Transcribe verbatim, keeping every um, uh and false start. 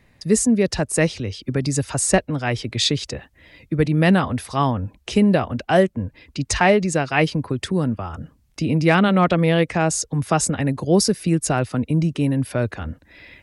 Wissen wir tatsächlich über diese facettenreiche Geschichte, über die Männer und Frauen, Kinder und Alten, die Teil dieser reichen Kulturen waren? Die Indianer Nordamerikas umfassen eine große Vielzahl von indigenen Völkern.